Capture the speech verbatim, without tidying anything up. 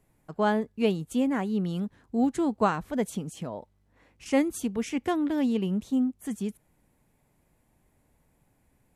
法官愿意接纳一名无助寡妇的请求，神岂不是更乐意聆听自己